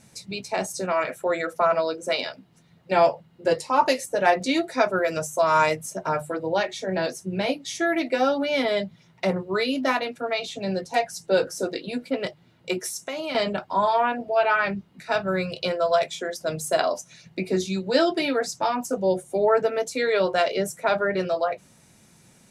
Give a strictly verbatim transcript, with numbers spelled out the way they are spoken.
to be tested on it for your final exam. Now, the topics that I do cover in the slides uh, for the lecture notes, make sure to go in and read that information in the textbook so that you can expand on what I'm covering in the lectures themselves, because you will be responsible for the material that is covered in the lecture.